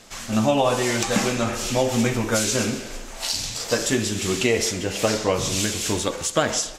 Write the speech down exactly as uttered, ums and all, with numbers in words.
And the whole idea is that when the molten metal goes in, that turns into a gas and just vaporises and the metal fills up the space.